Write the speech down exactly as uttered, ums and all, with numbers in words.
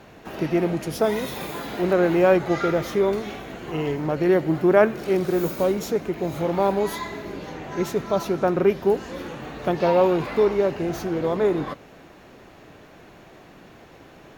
que tiene muchos años, una realidad de cooperación en materia cultural entre los países que conformamos ese espacio tan rico, tan cargado de historia que es Iberoamérica.